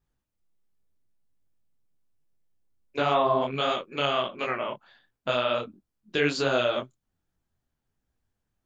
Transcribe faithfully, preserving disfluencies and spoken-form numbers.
No, no, no, no, no, no. Uh, there's a